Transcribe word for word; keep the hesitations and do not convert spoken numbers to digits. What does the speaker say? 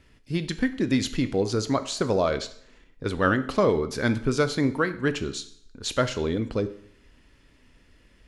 He depicted these peoples as much civilized, as wearing clothes and possessing great riches, especially in plate.